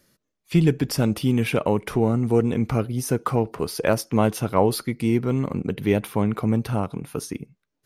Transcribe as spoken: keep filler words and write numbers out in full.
Viele byzantinische Autoren wurden im Pariser Corpus erstmals herausgegeben und mit wertvollen Kommentaren versehen.